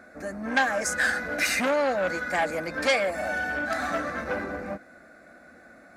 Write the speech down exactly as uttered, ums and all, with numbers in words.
The nice, pure Italian girl.